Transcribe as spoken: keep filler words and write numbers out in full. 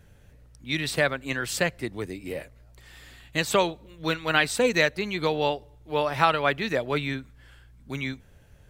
You just haven't intersected with it yet. And so when, when I say that, then you go, well, well, how do I do that? Well, you, when you